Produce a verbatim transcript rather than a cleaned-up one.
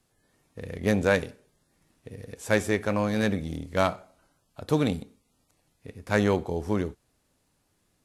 現在再生可能エネルギーが特に太陽光風力